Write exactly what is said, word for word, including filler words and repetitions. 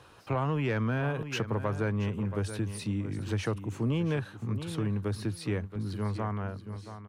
Planujemy przeprowadzenie inwestycji ze środków unijnych. To są inwestycje związane